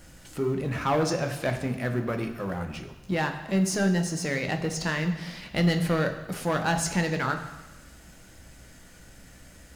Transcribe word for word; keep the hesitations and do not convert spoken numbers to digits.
food, and how is it affecting everybody around you? Yeah, and so necessary at this time. And then for for us kind of in our